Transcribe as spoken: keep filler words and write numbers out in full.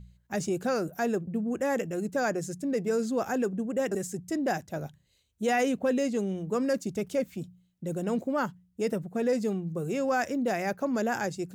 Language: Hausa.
a shekarar alif dubu ɗaya da ɗari tara da sittin da biyar zuwa alif dubu ɗaya da sittin da tara. Ya yi kwalejin gwamnati ta Keffi, daga nan kuma ya tafi kwalejin Barewa inda ya kammala a shekarar